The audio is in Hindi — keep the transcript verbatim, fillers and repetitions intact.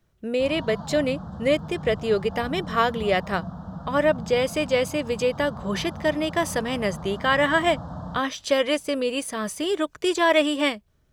मेरे बच्चों ने नृत्य प्रतियोगिता में भाग लिया था और अब जैसे जैसे विजेता घोषित करने का समय नज़दीक आ रहा है, आश्चर्य से मेरी साँसें रुकती जा रही हैं।